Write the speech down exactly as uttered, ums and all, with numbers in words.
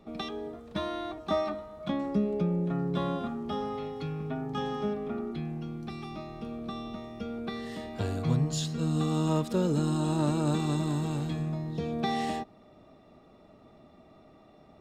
The love